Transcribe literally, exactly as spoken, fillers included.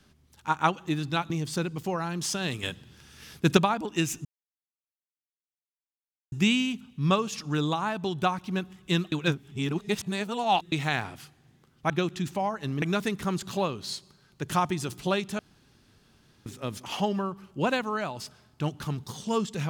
I, I, it is not me have said it before, I'm saying it, that the Bible is the most reliable document in the law we have. I go too far and nothing comes close. The copies of Plato, of Homer, whatever else, don't come close to how